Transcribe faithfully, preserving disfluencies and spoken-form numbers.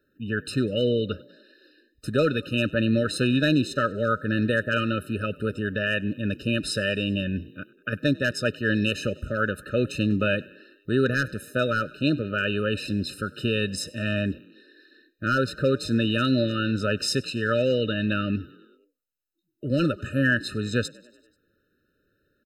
you're too old to go to the camp anymore. So you, then you start working. And Derek, I don't know if you helped with your dad in, in the camp setting, and I think that's like your initial part of coaching, but we would have to fill out camp evaluations for kids. And I was coaching the young ones, like six-year-old, and um, one of the parents was just